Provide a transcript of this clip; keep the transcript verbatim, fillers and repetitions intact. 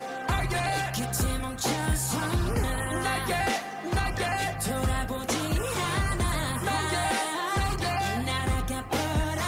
돌아보지 않아. 날아가 버려.